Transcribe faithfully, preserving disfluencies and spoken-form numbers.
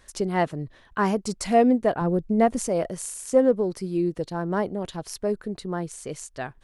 in heaven, I had determined that I would never say a syllable to you that I might not have spoken to my sister.